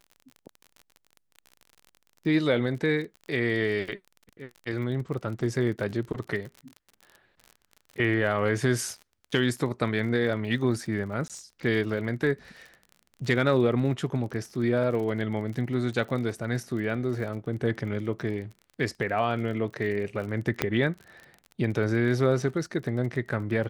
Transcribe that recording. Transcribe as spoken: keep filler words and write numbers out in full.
Sí, realmente eh, e- es muy importante ese detalle porque eh, a veces yo he visto también de amigos y demás que realmente llegan a dudar mucho como que estudiar o en el momento incluso ya cuando están estudiando se dan cuenta de que no es lo que esperaban, no es lo que realmente querían y entonces eso hace pues que tengan que cambiar